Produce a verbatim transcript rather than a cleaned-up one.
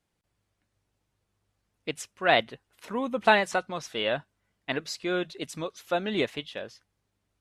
It spread through the planet's atmosphere and obscured its most familiar features.